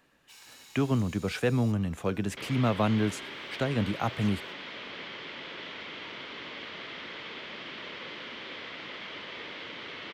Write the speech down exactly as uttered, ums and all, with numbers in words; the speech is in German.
Dürren und Überschwemmungen infolge des Klimawandels steigern die Abhängigkeit